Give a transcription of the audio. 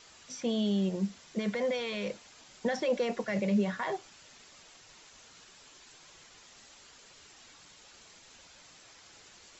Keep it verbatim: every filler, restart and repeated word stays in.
Sí, depende, no sé en qué época querés viajar.